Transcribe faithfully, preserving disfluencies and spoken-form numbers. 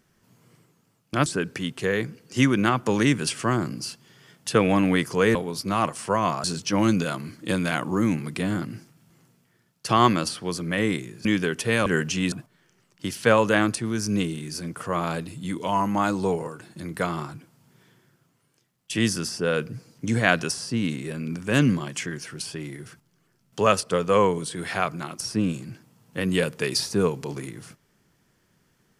I said P K. He would not believe his friends. Till one week later, it was not a fraud. Jesus joined them in that room again. Thomas was amazed, knew their tale. Jesus, he fell down to his knees and cried, "You are my Lord and God." Jesus said, "You had to see, and then my truth receive. Blessed are those who have not seen, and yet they still believe."